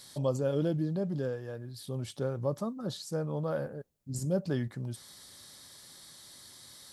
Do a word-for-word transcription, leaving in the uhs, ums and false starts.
Ama yani öyle birine bile yani sonuçta vatandaş, sen ona e, hizmetle yükümlüsün.